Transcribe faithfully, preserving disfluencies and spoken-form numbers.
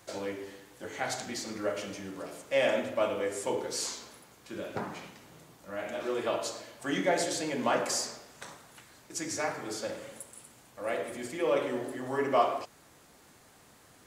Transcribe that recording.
There has to be some direction to your breath. And, by the way, focus to that direction. All right, and that really helps. For you guys who sing in mics, it's exactly the same. All right, if you feel like you're, you're worried about